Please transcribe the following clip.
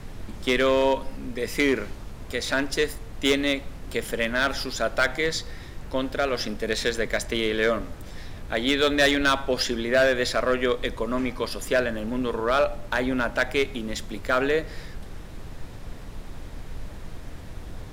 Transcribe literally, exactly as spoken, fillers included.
Quiero decir que Sánchez tiene que frenar sus ataques contra los intereses de Castilla y León. Allí donde hay una posibilidad de desarrollo económico-social en el mundo rural, hay un ataque inexplicable